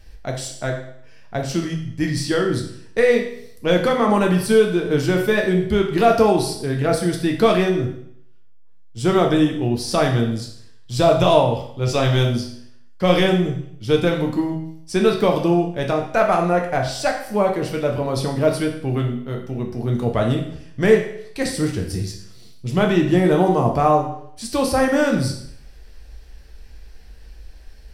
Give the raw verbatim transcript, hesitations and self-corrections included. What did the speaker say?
Actually délicieuse. Et euh, comme à mon habitude, je fais une pub gratos, euh, gracieuseté Corinne. Je m'habille au Simons. J'adore le Simons. Corinne, je t'aime beaucoup. C'est notre cordeau. Elle est en tabarnak à chaque fois que je fais de la promotion gratuite pour une, euh, pour, pour une compagnie. Mais qu'est-ce que tu veux que je te dise? Je m'habille bien, le monde m'en parle. Puis c'est au Simons.